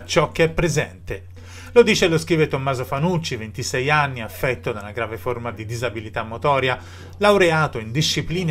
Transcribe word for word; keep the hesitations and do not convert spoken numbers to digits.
ciò che è presente. Lo dice e lo scrive Tommaso Fanucci, ventisei anni, affetto da una grave forma di disabilità motoria, laureato in discipline